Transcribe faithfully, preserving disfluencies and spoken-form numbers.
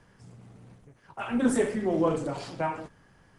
I'm going to say a few more words about, about